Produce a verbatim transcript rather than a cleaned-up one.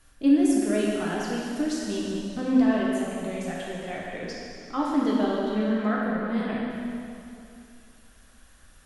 In this great class, we first meet the undoubted secondary sexual characters, often developed in a remarkable manner.